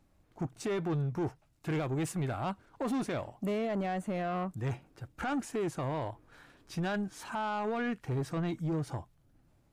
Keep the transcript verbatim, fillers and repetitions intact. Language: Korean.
국제본부 들어가 보겠습니다. 어서 오세요. 네, 안녕하세요. 네, 자, 프랑스에서 지난 사월 대선에 이어서